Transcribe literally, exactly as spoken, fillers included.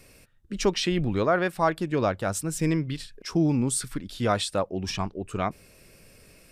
Birçok şeyi buluyorlar ve fark ediyorlar ki aslında senin bir çoğunluğu sıfır iki yaşta oluşan, oturan